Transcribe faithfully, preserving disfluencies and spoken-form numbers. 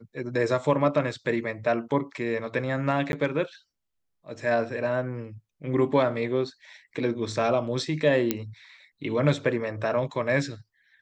de esa forma tan experimental porque no tenían nada que perder. O sea, eran un grupo de amigos que les gustaba la música y, y bueno, experimentaron con eso.